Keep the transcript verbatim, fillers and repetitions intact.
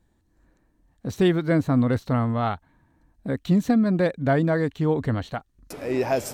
スティーブ・ゼンさんのレストランは金銭面で大打撃を受けました。It has